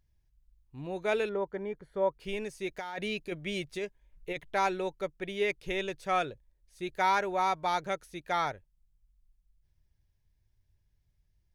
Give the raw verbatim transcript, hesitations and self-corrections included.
मुगललोकनिक सोखीन सिकारीक बीच एकटा लोकप्रिय खेल छल शिकार वा बाघक सिकार।